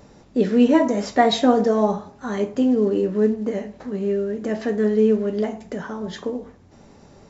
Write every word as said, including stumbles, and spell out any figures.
if we have that special door I think we won't that we will definitely won't let the house go